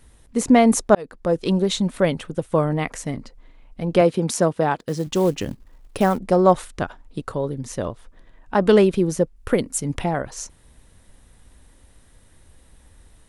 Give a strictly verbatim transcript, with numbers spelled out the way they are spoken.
This man spoke both English and French with a foreign accent, and gave himself out as a Georgian. Count Galofta, he called himself. I believe he was a prince in Paris.